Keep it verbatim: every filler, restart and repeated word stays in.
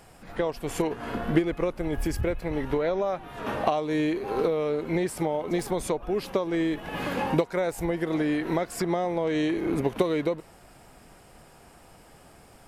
Kao što su bili protivnici iz prethodnih duela, ali e, nismo, nismo se opuštali, do kraja smo igrali maksimalno i zbog toga i dobro.